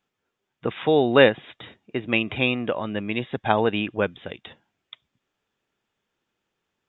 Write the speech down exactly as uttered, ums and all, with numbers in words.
The full list is maintained on the municipality website.